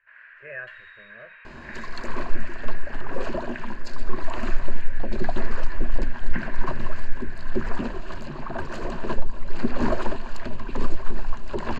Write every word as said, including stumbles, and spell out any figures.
¿Qué hace, señor?